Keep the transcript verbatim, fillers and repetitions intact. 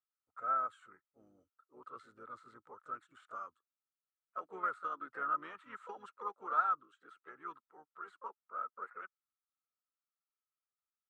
o Cássio e com outras lideranças importantes do Estado. Estávamos conversando internamente e fomos procurados nesse período por principal, praticamente